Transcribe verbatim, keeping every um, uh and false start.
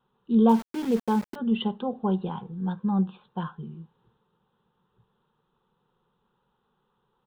Il a fait les peintures du château royal, maintenant disparu.